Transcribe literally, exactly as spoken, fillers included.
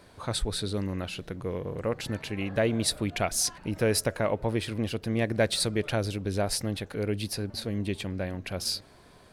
Hasło sezonu nasze tegoroczne, czyli daj mi swój czas. I to jest taka opowieść również o tym, jak dać sobie czas, żeby zasnąć, jak rodzice swoim dzieciom dają czas.